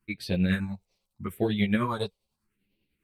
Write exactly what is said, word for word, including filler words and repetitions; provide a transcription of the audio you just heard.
weeks, and then before you know it,